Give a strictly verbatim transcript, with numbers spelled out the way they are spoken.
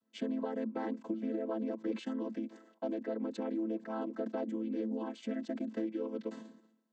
શનિવારે બેંક ખુલ્લી રહેવાની અપેક્ષા નહોતી અને કર્મચારીઓને કામ કરતા જોઈને હું આશ્ચર્યચકિત થઈ ગયો હતો.